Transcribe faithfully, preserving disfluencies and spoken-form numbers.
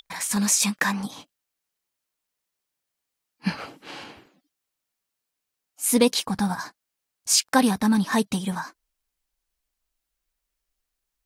その瞬間に。すべきことは、しっかり頭に入っているわ。